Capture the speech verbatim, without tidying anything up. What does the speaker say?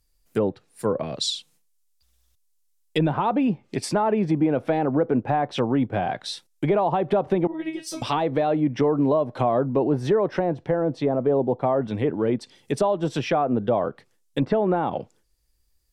built for us. In the hobby, it's not easy being a fan of ripping packs or repacks. We get all hyped up thinking we're going to get some high-value Jordan Love card, but with zero transparency on available cards and hit rates, it's all just a shot in the dark. Until now.